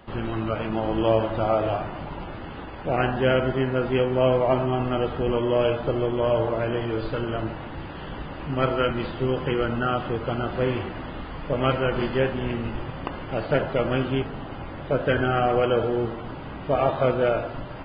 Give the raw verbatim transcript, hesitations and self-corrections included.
مسلم رحمه الله تعالى. وعن جابر رضي الله عنه أن رسول الله صلى الله عليه وسلم مر بالسوق والناس كنفيه فمر بجدي أسك ميت فتناوله فأخذ